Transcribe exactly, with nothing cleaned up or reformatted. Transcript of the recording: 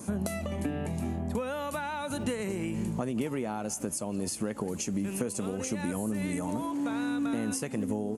twelve hours a day. I think every artist that's on this record should be, first of all, should be honoured and be honoured, and second of all,